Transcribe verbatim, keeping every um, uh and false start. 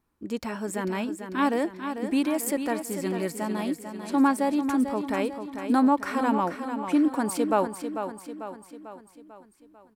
दिथा होजानाय आरो बीरेश चेटार्जीजों लिरजानाय समाजारि थुनफावथाय नमक हरामआव फिन खनसेबाव